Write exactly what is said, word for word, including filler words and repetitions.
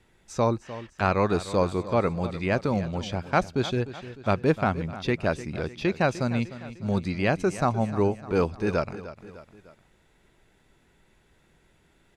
سال قرار سازوکار مدیریت اون مشخص بشه و بفهمیم چه کسی یا چه کسانی مدیریت سهام رو به عهده دارن.